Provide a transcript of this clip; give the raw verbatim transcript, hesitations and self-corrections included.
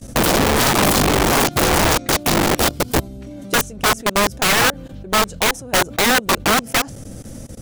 Just in case we lose power, the bridge also has all of the old fast